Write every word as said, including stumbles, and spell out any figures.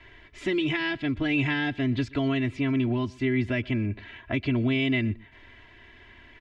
simming half and playing half and just going and see how many World Series I can I can win. And